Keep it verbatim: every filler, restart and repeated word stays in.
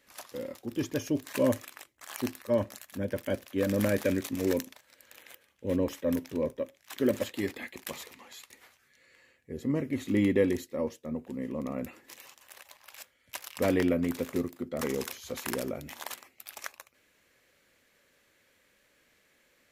kutistesukkaa, sukkaa, näitä pätkiä. No näitä nyt mulla on, on ostanut tuolta, kylläpäs kiiltääkin paskamaisesti. Esimerkiksi Lidlistä ostanut, kun niillä on aina välillä niitä tyrkkytarjouksissa siellä. Niin